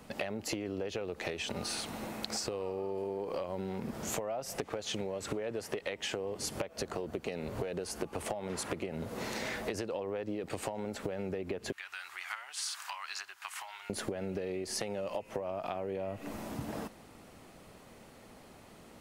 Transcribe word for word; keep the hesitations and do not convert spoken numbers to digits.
empty leisure locations. So um, for us the question was, where does the actual spectacle begin? Where does the performance begin? Is it already a performance when they get together and rehearse, or is it a performance when they sing an opera aria?